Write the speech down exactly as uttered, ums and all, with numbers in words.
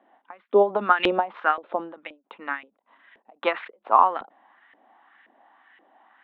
I stole the money myself from the bank tonight. I guess it's all up.